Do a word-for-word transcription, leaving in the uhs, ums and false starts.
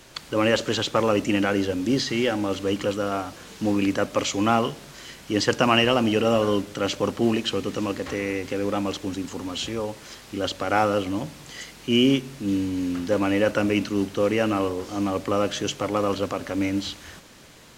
De manera expressa es parla d'itineraris en bici, amb els vehicles de mobilitat personal i, en certa manera, la millora del transport públic, sobretot amb el que té a veure amb els punts d'informació i les parades, no? I, de manera també introductòria, en el, en el pla d'acció es parla dels aparcaments